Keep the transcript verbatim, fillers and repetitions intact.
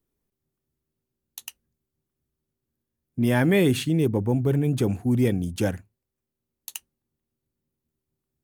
Niamey shi ne babban birnin Jamhuriyar Nijar.